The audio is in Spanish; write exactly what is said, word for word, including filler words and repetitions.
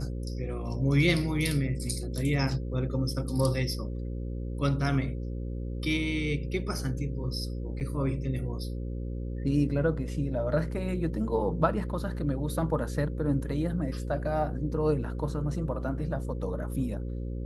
Pero muy bien, muy bien, me, me encantaría poder conversar con vos de eso. Contame, ¿qué, qué pasatiempos o qué hobbies tenés vos? Sí, claro que sí. La verdad es que yo tengo varias cosas que me gustan por hacer, pero entre ellas me destaca dentro de las cosas más importantes la fotografía.